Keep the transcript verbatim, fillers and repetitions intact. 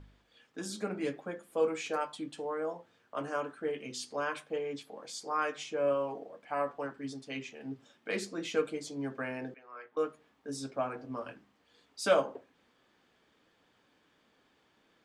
This is going to be a quick Photoshop tutorial on how to create a splash page for a slideshow or a PowerPoint presentation, basically showcasing your brand and being like, look, this is a product of mine. So,